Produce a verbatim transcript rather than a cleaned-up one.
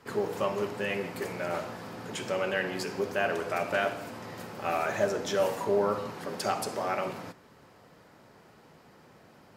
Cool thumb loop thing. You can uh, put your thumb in there and use it with that or without that. Uh, it has a gel core from top to bottom.